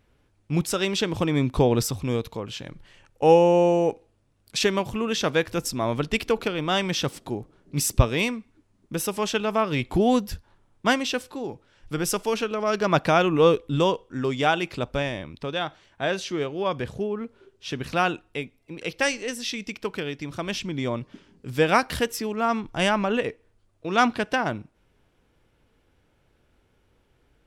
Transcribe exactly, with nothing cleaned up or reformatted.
מוצרים שהם יכולים למכור לסוכנויות כלשהם, או שהם יוכלו לשווק את עצמם, אבל טיקטוקרים, מה הם ישווקו? מספרים? בסופו של דבר, ריקוד? מה הם ישווקו? ובסופו של דבר גם הקהל הוא לא, לא לויאלי כלפיהם. אתה יודע, היה איזשהו אירוע בחול, שבכלל, הייתה איזושהי טיקטוקרית עם חמש מיליון, ורק חצי אולם היה מלא. אולם קטן.